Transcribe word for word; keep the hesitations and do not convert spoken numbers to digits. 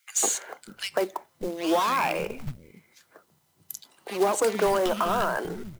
Like, why? What was going on?